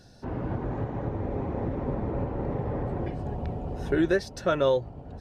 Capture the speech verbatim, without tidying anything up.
Through this tunnel